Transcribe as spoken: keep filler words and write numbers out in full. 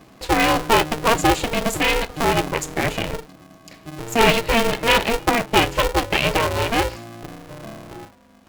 child with also should be the same for the first version. So you can now import the template that you downloaded.